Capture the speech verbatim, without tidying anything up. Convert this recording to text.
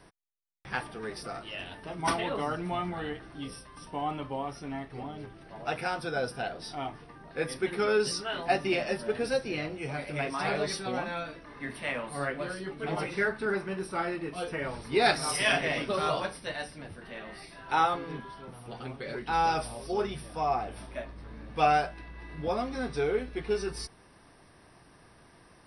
have to restart. Yeah. That Marble Tails. Garden one where you spawn the boss in Act One. I can't do that as Tails. Oh. It's because at the it's because at the end you have to make Tails spawn. Your Tails. All right. Once a character has been decided, it's Tails. Yes. Yeah. Okay. Uh, what's the estimate for Tails? Um, uh, forty-five. Okay. But what I'm gonna do, because it's